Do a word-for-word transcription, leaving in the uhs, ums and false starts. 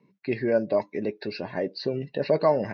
gehören dank elektrischer Heizung der Vergangenheit.